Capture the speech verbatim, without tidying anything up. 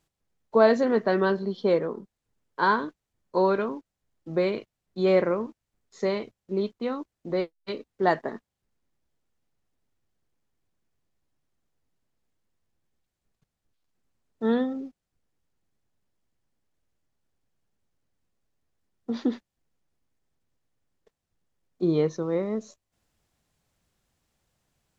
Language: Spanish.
¿Cuál es el metal más ligero? A, oro, B, hierro, C, litio, D, plata. Mm. Y eso es